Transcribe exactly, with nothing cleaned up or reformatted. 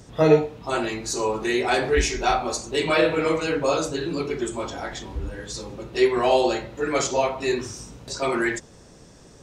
Hunting. Hunting. So they, I'm pretty sure that must. They might have went over there and buzzed. They didn't look like there's much action over there. So, but they were all like pretty much locked in, coming right.